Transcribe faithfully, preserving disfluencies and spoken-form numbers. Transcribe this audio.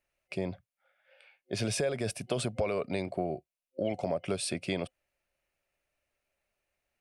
Ja sille selkeästi tosi paljon niin kuin ulkomaat lössiä kiinnostaa.